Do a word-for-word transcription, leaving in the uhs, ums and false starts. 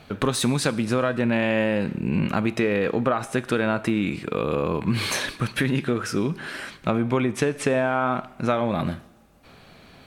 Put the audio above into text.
Proste musia byť zoradené, aby tie obrázce, ktoré na tých uh, podpivníkoch sú, aby boli cca zarovnané.